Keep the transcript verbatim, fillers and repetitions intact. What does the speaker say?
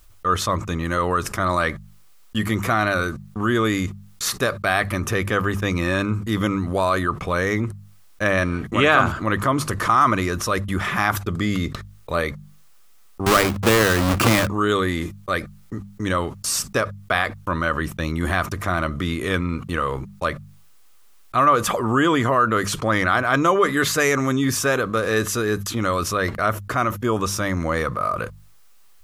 or something, you know, where it's kind of like you can kind of really step back and take everything in, even while you're playing. And when, yeah. it comes, when it comes to comedy, it's like you have to be like right there. You can't really like, you know, step back from everything. You have to kind of be in, you know, like, I don't know. It's really hard to explain. I, I know what you're saying when you said it, but it's, it's, you know, it's like I kind of feel the same way about it.